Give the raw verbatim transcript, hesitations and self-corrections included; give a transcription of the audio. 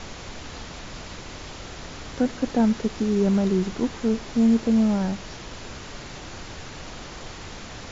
Только там какие я молюсь буквы, я не понимаю.